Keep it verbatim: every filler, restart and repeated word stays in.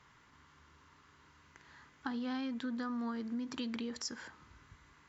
а я иду домой дмитрий гревцев